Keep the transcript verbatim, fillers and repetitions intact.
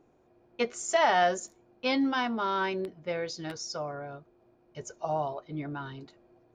It says, "In my mind, there's no sorrow." It's all in your mind.